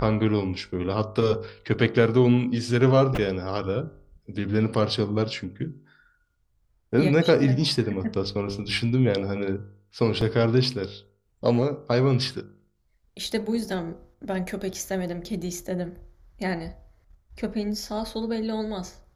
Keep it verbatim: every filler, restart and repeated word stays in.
Kangol olmuş böyle. Hatta köpeklerde onun izleri vardı yani hala. Birbirlerini parçaladılar çünkü. Ne, ne kadar ilginç dedim hatta sonrasında düşündüm yani hani sonuçta kardeşler. Ama hayvan işte. İşte bu yüzden ben köpek istemedim, kedi istedim. Yani köpeğin sağ solu belli olmaz.